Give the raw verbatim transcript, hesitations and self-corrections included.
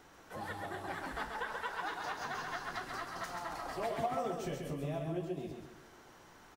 It's all parlor trick from the Aborigines.